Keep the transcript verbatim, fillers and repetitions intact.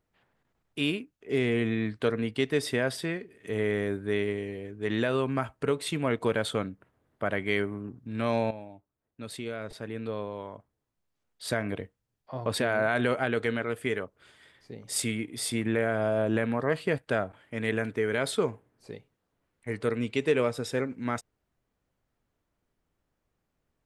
Y el torniquete se hace eh, de- del lado más próximo al corazón, para que no, no siga saliendo sangre. O Ok, sea, a lo, a lo que me refiero. sí, Si, si la, la hemorragia está en el antebrazo, sí. el torniquete lo vas a hacer más